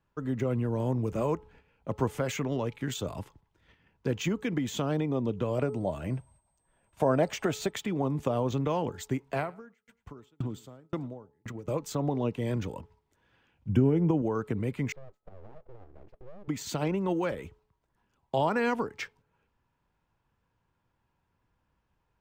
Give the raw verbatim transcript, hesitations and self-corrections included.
mortgage on your own without a professional like yourself, that you can be signing on the dotted line for an extra sixty-one thousand dollars. The average person who signs a mortgage without someone like Angela doing the work and making sure will be signing away, on average,